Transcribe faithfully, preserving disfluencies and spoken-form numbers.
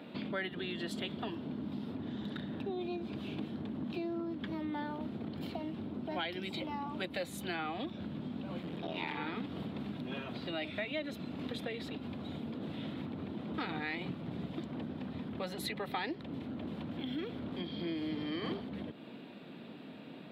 Where did we just take them? To the, to the mountain. Why did we take with the snow? Yeah. Yes. You like that? Yeah, just push that you see. Hi. Was it super fun? Mm-hmm. Mm-hmm.